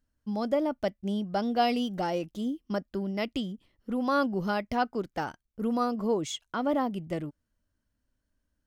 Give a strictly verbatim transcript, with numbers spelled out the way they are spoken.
ಮೊದಲ ಪತ್ನಿ ಬಂಗಾಳಿ ಗಾಯಕಿ ಮತ್ತು ನಟಿ ರುಮಾ ಗುಹಾ ಠಾಕುರ್ತಾ (ರುಮಾ ಘೋಷ್) ಅವರಾಗಿದ್ದರು.